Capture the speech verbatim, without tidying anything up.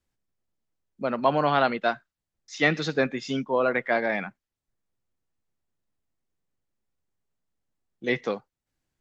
Bueno, vámonos a la mitad. ciento setenta y cinco dólares cada cadena. Listo.